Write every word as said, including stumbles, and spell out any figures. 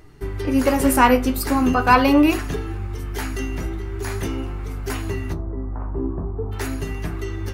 इसी तरह से सारे चिप्स को हम पका लेंगे।